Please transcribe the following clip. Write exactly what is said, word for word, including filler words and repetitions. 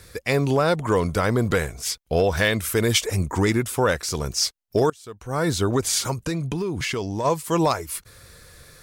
and lab-grown diamond bands, all hand-finished and graded for excellence. Or surprise her with something blue she'll love for life.